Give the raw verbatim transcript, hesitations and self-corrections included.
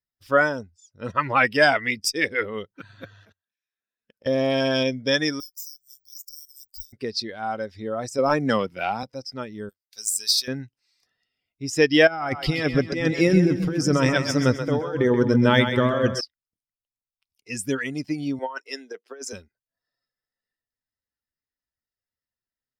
friends. And I'm like, yeah, me too. And then he get you out of here. I said, I know that. That's not your position. He said, yeah, I can, but then in the prison, I have some authority over the night guards. Is there anything you want in the prison?